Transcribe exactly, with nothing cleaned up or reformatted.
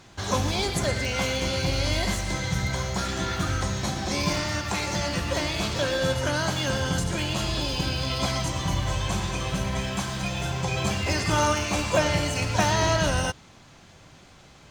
Coincidence. The unprecedented paper from your street is drawing crazy patterns.